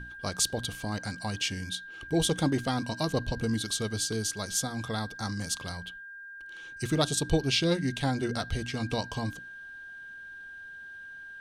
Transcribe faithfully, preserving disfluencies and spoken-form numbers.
like Spotify and iTunes, but also can be found on other popular music services like SoundCloud and Mixcloud. If you'd like to support the show, you can do at patreon dot com